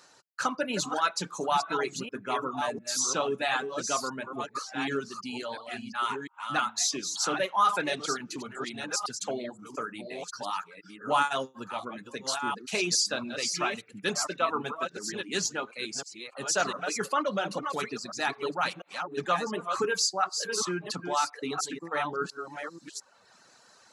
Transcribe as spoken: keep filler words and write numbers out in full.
companies want to cooperate with the government so that the government will clear the deal and not not sue. So they often enter into agreements to toll the thirty-day clock while the government thinks through the case, and they try to convince the government that there really is no case, et cetera. But your fundamental point is exactly right. The government could have sued to block the instant parameters